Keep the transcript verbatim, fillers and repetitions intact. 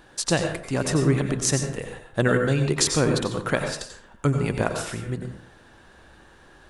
Stag, the artillery had been sent there, and it remained exposed on the crest only about three minutes.